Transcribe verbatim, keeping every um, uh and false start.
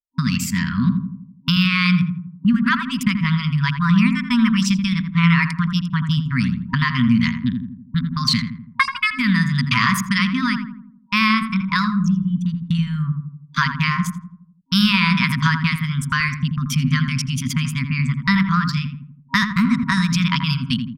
so. And you would probably be expecting I'm going to do like, well, here's the thing that we should do to plan our twenty twenty-three. I'm not going to do that. Bullshit. I've done those in the past, but I feel like as an L G B T Q podcast, and as a podcast that inspires people to dump their excuses, face their fears, and unapologetic, uh, unapologetic, I can't even speak,